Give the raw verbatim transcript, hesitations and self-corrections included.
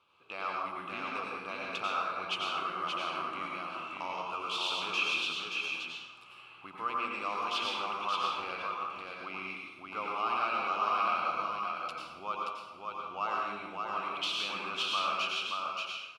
Down, we reviewed them in that time, which I'm doing right now, reviewing all of those submissions. We bring in the office health department head. We we go line item by line item. What what why are you why are you to spend this much?